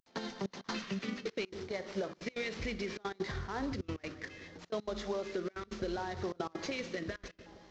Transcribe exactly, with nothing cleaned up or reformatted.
Space gets luxuriously designed handmade. So much work surrounds the life of an artist, and that's